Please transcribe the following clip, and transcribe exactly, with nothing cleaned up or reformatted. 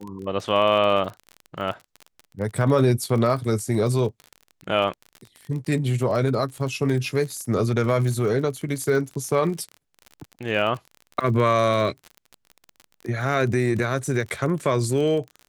Aber das war. Ja. Ja, kann man jetzt vernachlässigen. Also, ja. ich finde den Judo Island Arc fast schon den schwächsten. Also, der war visuell natürlich sehr interessant. Ja. Aber, ja, die, der hatte, der Kampf war so